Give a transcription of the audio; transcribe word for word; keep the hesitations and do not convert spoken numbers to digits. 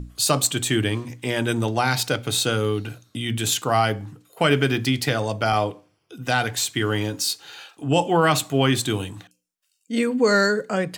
substituting. And in the last episode, you described quite a bit of detail about that experience. What were us boys doing? You were a